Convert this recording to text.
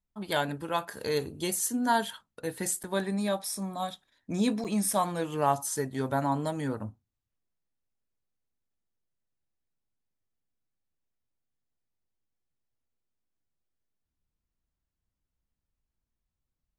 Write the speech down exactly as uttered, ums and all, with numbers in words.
Yani bırak e, geçsinler, e, festivalini yapsınlar. Niye bu insanları rahatsız ediyor, ben anlamıyorum.